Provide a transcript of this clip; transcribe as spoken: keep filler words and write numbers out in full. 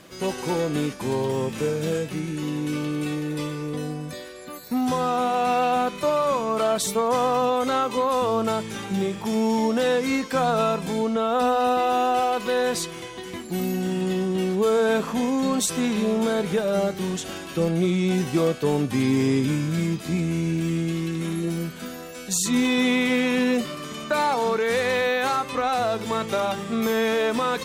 το κωμικό παιδί. Μα τώρα στον αγώνα νικούνε οι καρβουνάδες που έχουν στη μεριά τους τον ίδιο τον ποιητή. Ζει τα ωραία πράγματα με